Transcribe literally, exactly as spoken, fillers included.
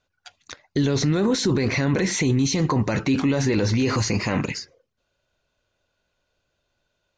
Los nuevos subenjambres se inician con partículas de los viejos enjambres.